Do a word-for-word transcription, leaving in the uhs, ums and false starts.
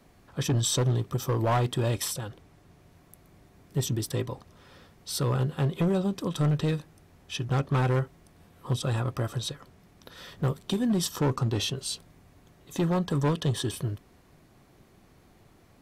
I shouldn't suddenly prefer y to x then. This should be stable. So an, an irrelevant alternative should not matter. Also I have a preference there. Now, given these four conditions, if you want a voting system